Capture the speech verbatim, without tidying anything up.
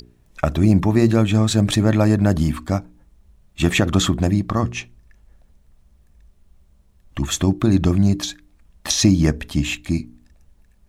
A tu jim pověděl, že ho sem přivedla jedna dívka, že však dosud neví proč. Tu vstoupili dovnitř tři jeptišky